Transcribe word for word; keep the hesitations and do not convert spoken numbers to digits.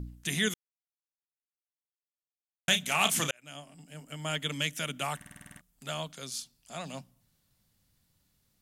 to hear the thank God for that. Now, am, am I going to make that a doctrine? No, because I don't know.